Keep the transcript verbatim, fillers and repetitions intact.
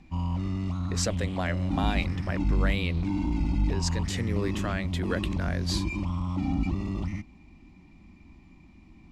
is something my mind, my brain, is continually trying to recognize.